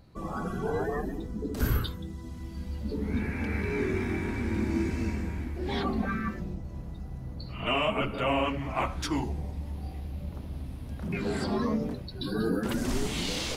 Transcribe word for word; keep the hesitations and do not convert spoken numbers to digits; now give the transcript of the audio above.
Adam Atu.